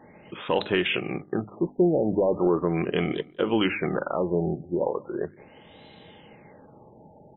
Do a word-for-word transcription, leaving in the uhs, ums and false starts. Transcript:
Saltation, insisting on gradualism in evolution as in geology.